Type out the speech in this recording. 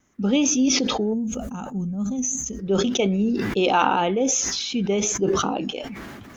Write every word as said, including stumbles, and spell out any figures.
Březy se trouve à au nord-est de Říčany et à à l'est-sud-est de Prague.